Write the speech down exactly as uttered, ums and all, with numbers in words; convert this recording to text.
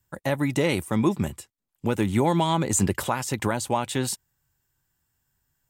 every day from Movement. Whether your mom is into classic dress watches